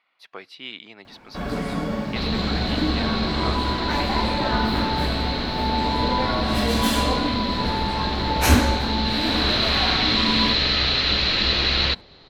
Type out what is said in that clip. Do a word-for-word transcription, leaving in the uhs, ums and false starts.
пойти и на диспансеризацию. Если вы хотите...